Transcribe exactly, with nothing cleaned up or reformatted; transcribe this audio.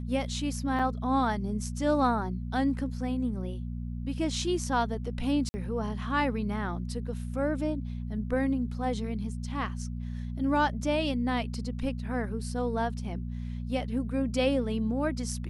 Yet she smiled on and still on, uncomplainingly, because she saw that the painter who had high renown took a fervent and burning pleasure in his task, and wrought day and night to depict her who so loved him, yet who grew daily more dispirited